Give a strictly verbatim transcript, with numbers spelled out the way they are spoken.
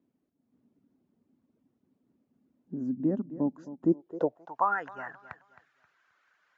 sberbox ты тупая